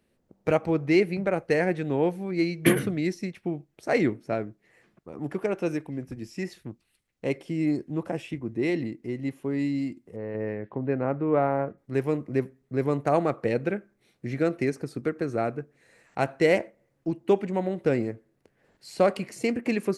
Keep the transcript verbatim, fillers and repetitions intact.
pra poder vir pra Terra de novo, e aí deu sumiço e, tipo, saiu, sabe? O que eu quero trazer com o mito de Sísifo é que no castigo dele, ele foi é, condenado a levan- le- levantar uma pedra gigantesca, super pesada, até o topo de uma montanha. Só que sempre que ele fosse